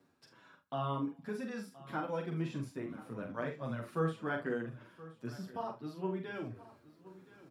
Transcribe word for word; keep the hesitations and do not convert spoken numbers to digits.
Um, because it is kind of like a mission statement for them, right? On their first record, this is pop, this is what we do.